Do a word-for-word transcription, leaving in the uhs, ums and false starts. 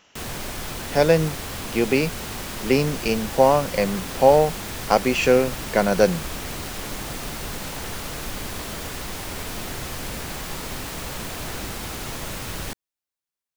Helen Gilbey, Linn in Hua and Paul Abisheganaden.